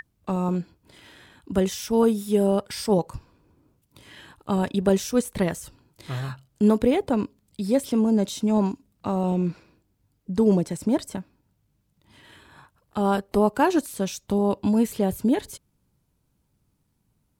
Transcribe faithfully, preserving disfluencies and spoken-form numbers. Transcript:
э, большой э, шок э, и большой стресс. Ага. Но при этом, если мы начнем э, думать о смерти, э, то окажется, что мысли о смерти